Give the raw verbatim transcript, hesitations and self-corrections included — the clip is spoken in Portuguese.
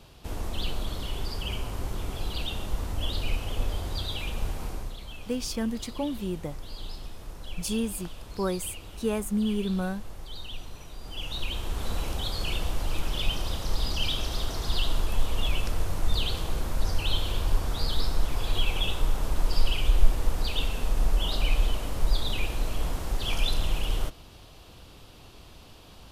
Deixando-te convida. Dize, pois, que és minha irmã.